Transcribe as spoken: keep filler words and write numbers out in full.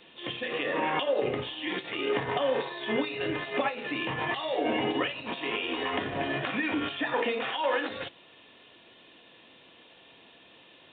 Chicken, oh, juicy, oh, sweet and spicy, oh, rangy. New Chowking Orange